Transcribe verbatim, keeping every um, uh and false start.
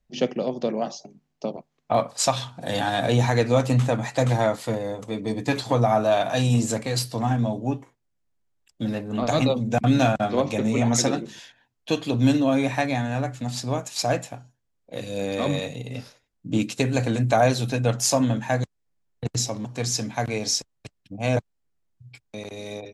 بشكل افضل واحسن طبعا. اه صح، يعني اي حاجه دلوقتي انت محتاجها في ب- ب- بتدخل على اي ذكاء اصطناعي موجود من اه المتاحين ده قدامنا توفر مجانيه كل حاجه مثلا، دلوقتي. تطلب منه اي حاجه يعملها لك في نفس الوقت في ساعتها. اه آه، بيكتب لك اللي انت عايزه، تقدر تصمم حاجه يصمم، ترسم حاجه يرسمها لك.